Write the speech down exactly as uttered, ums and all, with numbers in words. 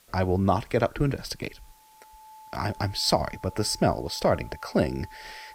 I will not get up to investigate. I- I'm sorry, but the smell was starting to cling.